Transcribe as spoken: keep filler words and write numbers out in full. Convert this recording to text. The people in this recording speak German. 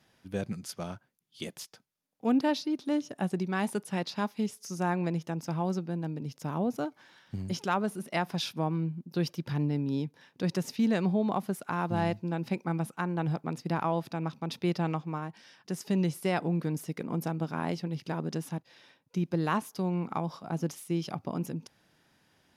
werden, und zwar jetzt. Unterschiedlich. Also die meiste Zeit schaffe ich es zu sagen, wenn ich dann zu Hause bin, dann bin ich zu Hause. Mhm. Ich glaube, es ist eher verschwommen durch die Pandemie. Durch das viele im Homeoffice arbeiten, mhm. dann fängt man was an, dann hört man es wieder auf, dann macht man später nochmal. Das finde ich sehr ungünstig in unserem Bereich und ich glaube, das hat die Belastung auch, also das sehe ich auch bei uns im